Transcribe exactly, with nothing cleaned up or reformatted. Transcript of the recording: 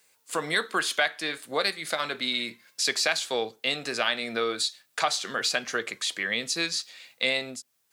From your perspective, what have you found to be successful in designing those customer-centric experiences? And